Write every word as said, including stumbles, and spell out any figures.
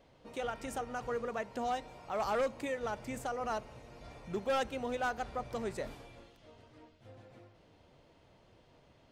লাঠি চালনা কৰিবলৈ বাধ্য হয় আৰু আৰক্ষীৰ লাঠি চালনাত দুগৰাকী মহিলা আঘাতপ্ৰাপ্ত হৈছে।